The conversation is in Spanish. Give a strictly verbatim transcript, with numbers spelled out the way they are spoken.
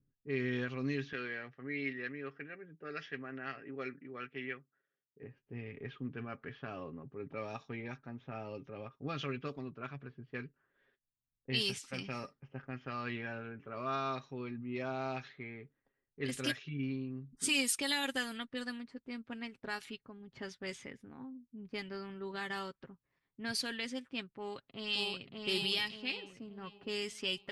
eh, reunirse en familia, amigos, generalmente toda la semana, igual, igual que yo, este, es un tema pesado, ¿no? Por el trabajo, llegas cansado del trabajo. Bueno, sobre todo cuando trabajas presencial, Y estás sí, cansado, estás cansado de llegar del trabajo, el viaje, el es que trajín. sí, es que la verdad uno pierde mucho tiempo en el tráfico muchas veces, ¿no? Yendo de un lugar a otro. No solo es el tiempo eh, de viaje, sino que si hay